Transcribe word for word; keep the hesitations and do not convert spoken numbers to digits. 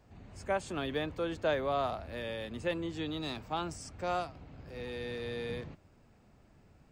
スカッシュのイベント自体は、えー、にせんにじゅうにねんファンスカ、えー